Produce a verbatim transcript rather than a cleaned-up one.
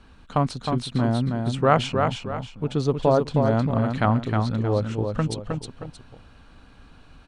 constitutes man, man is rational, rational, which is applied, which is applied to man on account of his intellectual principle.